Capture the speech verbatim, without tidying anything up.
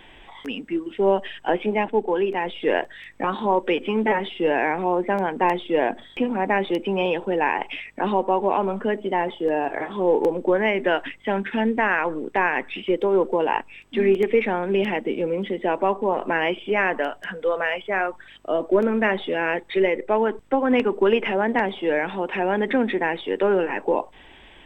比如说呃新加坡国立大学，然后北京大学，然后香港大学，清华大学今年也会来，然后包括澳门科技大学，然后我们国内的像川大、武大这些都有过来，就是一些非常厉害的有名学校，包括马来西亚的很多马来西亚呃国能大学啊之类的，包括包括那个国立台湾大学，然后台湾的政治大学都有来过。